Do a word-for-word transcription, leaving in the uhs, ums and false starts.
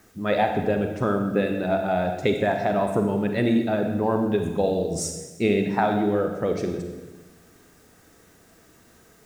my academic term, then uh, uh, take that hat off for a moment. Any uh, normative goals in how you are approaching this?